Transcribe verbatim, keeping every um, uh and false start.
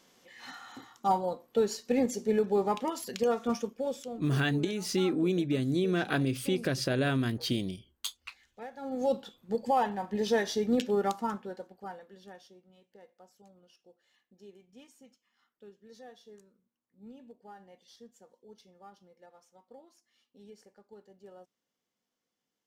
Mhandisi Winnie Byanyima amefika salama nchini.